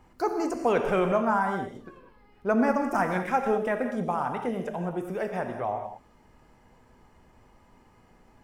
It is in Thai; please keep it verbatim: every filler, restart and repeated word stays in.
ก็นี่จะเปิดเทอมแล้วไงแล้วแม่ต้องจ่ายเงินค่าเทอมแกตั้งกี่บาทนี่แกยังจะเอาเงินไปซื้อ ไอแพด อีกหรอ